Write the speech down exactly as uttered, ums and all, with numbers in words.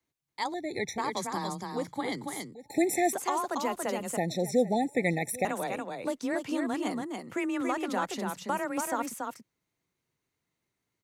Elevate your travel, your travel style, style with Quince. Quince. Quince has, has all the jet-setting essentials you'll want for your next getaway. getaway. Like European, like European linen, linen, premium, premium luggage, luggage options, options, buttery, buttery soft... soft